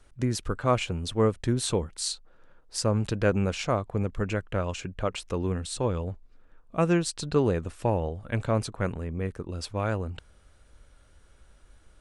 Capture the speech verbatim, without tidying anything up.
These precautions were of two sorts, some to deaden the shock when the projectile should touch the lunar soil, others to delay the fall and consequently make it less violent.